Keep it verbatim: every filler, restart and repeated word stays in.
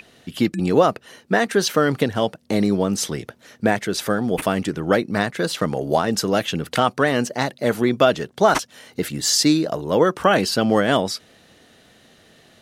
Keeping you up, Mattress Firm can help anyone sleep. Mattress Firm will find you the right mattress from a wide selection of top brands at every budget. Plus, if you see a lower price somewhere else,